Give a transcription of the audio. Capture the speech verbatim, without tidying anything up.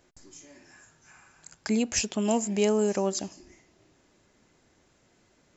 клип шатунов белые розы